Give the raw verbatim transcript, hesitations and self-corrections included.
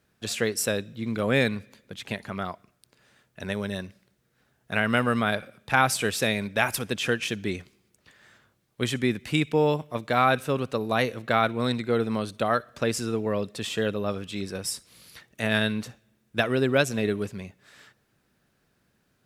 The magistrate said, you can go in, but you can't come out. And they went in. And I remember my pastor saying, that's what the church should be. We should be the people of God, filled with the light of God, willing to go to the most dark places of the world to share the love of Jesus. And that really resonated with me.